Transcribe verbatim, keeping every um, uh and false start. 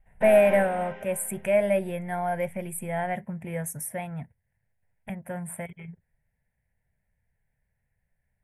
pero que sí que le llenó de felicidad haber cumplido su sueño. Entonces,